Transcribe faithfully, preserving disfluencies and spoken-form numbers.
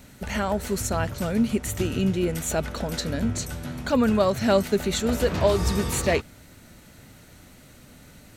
A powerful cyclone hits the Indian subcontinent. Commonwealth health officials at odds with state